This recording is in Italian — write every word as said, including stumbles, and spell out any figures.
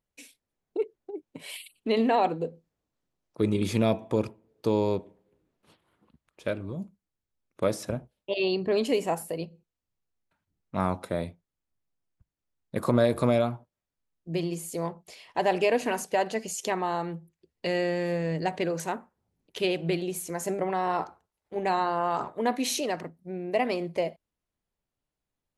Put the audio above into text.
Nel nord. Quindi vicino a Porto Cervo? Può essere? E in provincia di Sassari. Ah, ok. E com'è- com'era? Bellissimo. Ad Alghero c'è una spiaggia che si chiama eh, La Pelosa, che è bellissima, sembra una, una- una piscina, pro- veramente.